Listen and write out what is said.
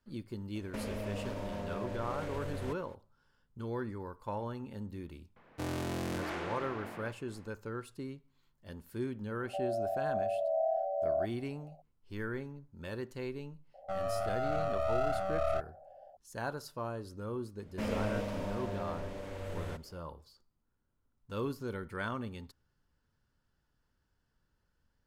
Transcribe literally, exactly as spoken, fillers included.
You can neither sufficiently know God or His will, nor your calling and duty. As water refreshes the thirsty, and food nourishes the famished, the reading, hearing, meditating, and studying of Holy Scripture satisfies those that desire to know God for themselves. Those that are drowning in